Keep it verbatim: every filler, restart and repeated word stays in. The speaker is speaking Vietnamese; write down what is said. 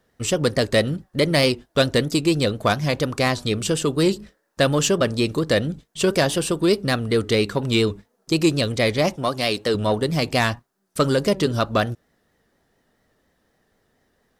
Xác bình toàn tỉnh, đến nay toàn tỉnh chỉ ghi nhận khoảng hai trăm ca nhiễm sốt xuất huyết. Tại một số bệnh viện của tỉnh, số ca sốt xuất huyết nằm điều trị không nhiều, chỉ ghi nhận rải rác mỗi ngày từ một đến hai ca. Phần lớn các trường hợp bệnh